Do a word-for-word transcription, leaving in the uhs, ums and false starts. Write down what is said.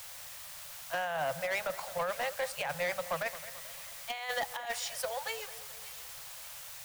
uh, Mary McCormick, or, yeah, Mary McCormick, and uh, she's only